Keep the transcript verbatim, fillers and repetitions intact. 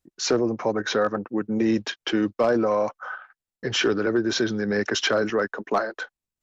civil and public servant would need to, by law, ensure that every decision they make is child right compliant.